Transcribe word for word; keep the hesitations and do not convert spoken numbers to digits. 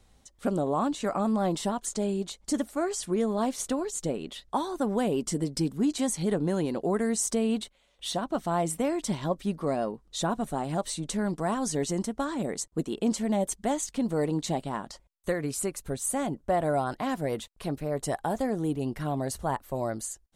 From the launch your online shop stage to the first real-life store stage, all the way to the did we just hit a million orders stage, Shopify is there to help you grow. Shopify helps you turn browsers into buyers with the internet's best converting checkout. thirty-six percent better on average compared to other leading commerce platforms.